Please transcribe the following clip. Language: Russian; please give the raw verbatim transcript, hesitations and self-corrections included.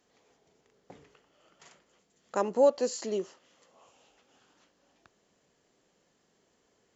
компот из слив